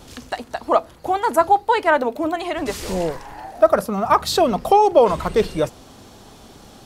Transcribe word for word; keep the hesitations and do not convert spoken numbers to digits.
いったいった。ほらこんな雑魚っぽいキャラでもこんなに減るんですよ。だからそのアクションの攻防の駆け引きが